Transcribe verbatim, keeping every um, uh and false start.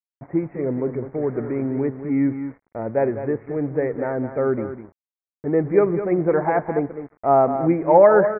teaching. I'm looking forward to being with you. Uh, that is this Wednesday at nine thirty. And then a few other things that are happening. Um, we are